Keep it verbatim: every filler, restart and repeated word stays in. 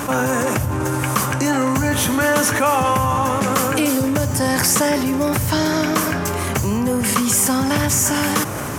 In a rich man's car. Et le moteur s'allume enfin, nos vies s'enlacent.